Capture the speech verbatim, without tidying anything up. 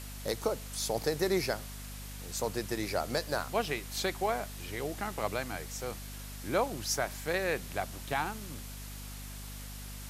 Écoute, ils sont intelligents. Ils sont intelligents. Maintenant... Moi, j'ai, tu sais quoi? J'ai aucun problème avec ça. Là où ça fait de la boucane,